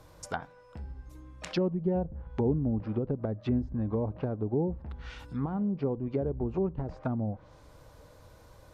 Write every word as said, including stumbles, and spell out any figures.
جادوگر با اون موجودات بدجنس نگاه کرد و گفت من جادوگر بزرگ هستم و